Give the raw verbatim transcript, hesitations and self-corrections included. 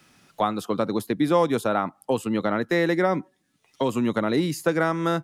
quando ascoltate questo episodio sarà o sul mio canale Telegram o sul mio canale Instagram